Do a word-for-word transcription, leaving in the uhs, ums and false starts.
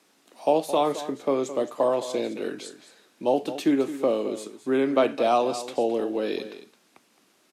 All songs composed by Carl Sanders. Multitude of Foes, written by Dallas Toller Wade.